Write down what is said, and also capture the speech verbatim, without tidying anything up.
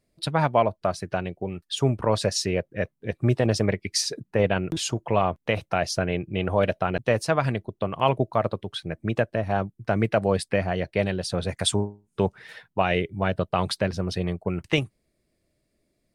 Se vähän valottaa sitä niin kuin sun prosessia, että et, et miten esimerkiksi teidän suklaatehtaissa niin, niin hoidetaan. Et teet sä vähän niin kuin ton alkukartoituksen, että mitä tehdään tai mitä voisi tehdä ja kenelle se olisi ehkä suttu, vai, vai tota, onko teillä semmoisia niin kuin think